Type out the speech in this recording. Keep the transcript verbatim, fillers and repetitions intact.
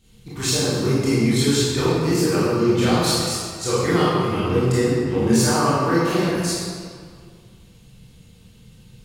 eighty percent of LinkedIn users don't visit other leading job sites. So if you're not looking on LinkedIn, you'll miss out on great candidates.